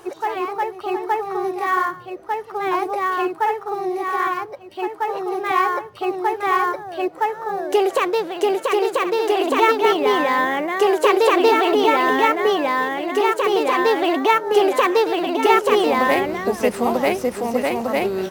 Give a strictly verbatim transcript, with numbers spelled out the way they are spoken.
s'effondrer, s'effondrer, s'effondrer.